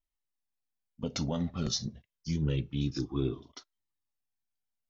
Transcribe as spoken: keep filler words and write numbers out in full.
But to one person you may be the world.